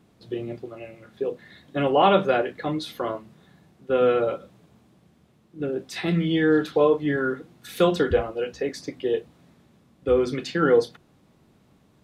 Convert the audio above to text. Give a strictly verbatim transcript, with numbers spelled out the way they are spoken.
being implemented in their field. And a lot of that, it comes from the the ten year, twelve year filter down that it takes to get those materials